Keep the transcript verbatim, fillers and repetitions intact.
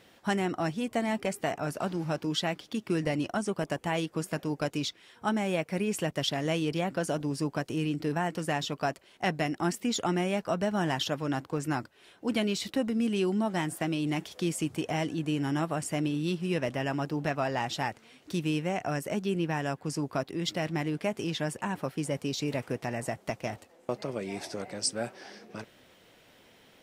hanem a héten elkezdte az adóhatóság kiküldeni azokat a tájékoztatókat is, amelyek részletesen leírják az adózókat érintő változásokat, ebben azt is, amelyek a bevallásra vonatkoznak. Ugyanis több millió magánszemélynek készíti el idén a NAV a személyi jövedelemadó bevallását, kivéve az egyéni vállalkozókat, őstermelőket és az áfa fizetésére kötelezetteket. A tavalyi évtől kezdve már